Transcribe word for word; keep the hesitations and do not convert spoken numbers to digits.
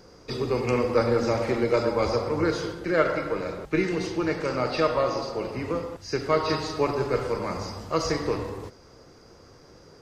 Discutăm împreună cu Daniel Zanfir legat de baza progresului. Trei articole. Primul spune că în acea bază sportivă se face sport de performanță. Asta e tot.